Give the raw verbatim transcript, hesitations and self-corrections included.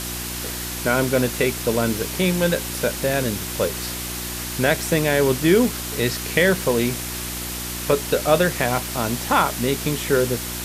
Now I'm going to take the lens that came with it, set that into place. Next thing I will do is carefully put the other half on top, making sure that